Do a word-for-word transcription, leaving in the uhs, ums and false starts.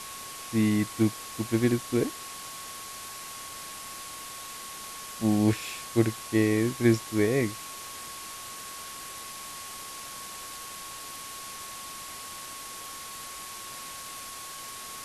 Sí, ¿tú, tú prefieres tu ex? Ush, ¿por qué? Pero es tu ex.